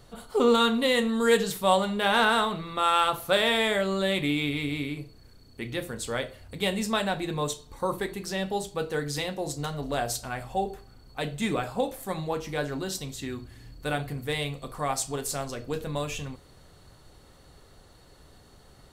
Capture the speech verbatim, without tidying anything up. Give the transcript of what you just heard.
London Bridge is falling down, my fair lady. Big difference, right? Again, these might not be the most perfect examples, but they're examples nonetheless, and I hope, I do, I hope from what you guys are listening to that I'm conveying across what it sounds like with emotion.